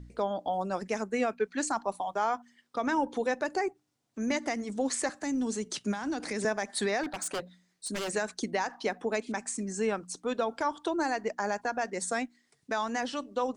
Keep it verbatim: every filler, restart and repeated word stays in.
qu'on on a regardé un peu plus en profondeur comment on pourrait peut-être mettre à niveau certains de nos équipements, notre réserve actuelle, parce que c'est une réserve qui date, puis elle pourrait être maximisée un petit peu. Donc, quand on retourne à la, à la table à dessin, bien, on ajoute d'autres